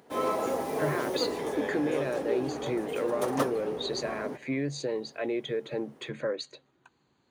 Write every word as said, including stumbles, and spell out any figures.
Perhaps Kumeda at the institute around noon, since I have a few things I need to attend to first.